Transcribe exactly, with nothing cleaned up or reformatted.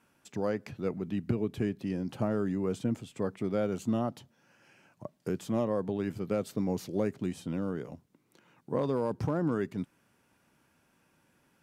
strike that would debilitate the entire U S infrastructure. That is not, it's not our belief that that's the most likely scenario. Rather, our primary concern